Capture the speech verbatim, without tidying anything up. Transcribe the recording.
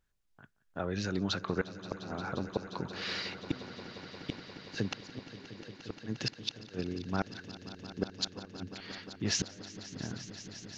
A veces salimos a correr, a trabajar un poco. Sentimos el mar y está